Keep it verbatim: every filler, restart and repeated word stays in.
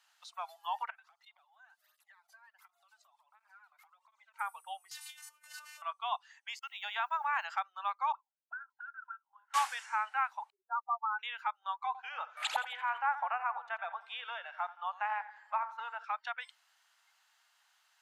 สำหรับน้องคนไหนนะครับที่แบบว่าอยากได้นะครับตัวที่สองของทั้งห้านะครับแล้วก็มีทั้งทางเปิดโพมิสกิแล้วก็มีชุดอีกเยอะแยะมากมายนะครับแล้วก็ก็เป็นทางด้านของกิจกรรมประมาณนี้นะครับน้องก็คือจะมีทางด้านของด้านทางหัวใจแบบเมื่อกี้เลยนะครับน้องแต่บางเซิร์ฟนะครับจะไป